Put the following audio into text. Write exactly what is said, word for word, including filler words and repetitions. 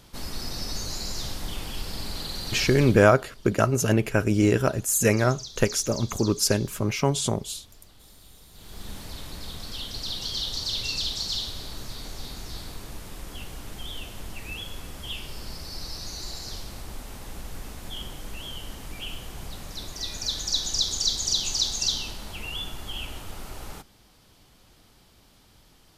Schönberg begann seine Karriere als Sänger, Texter und Produzent von Chansons.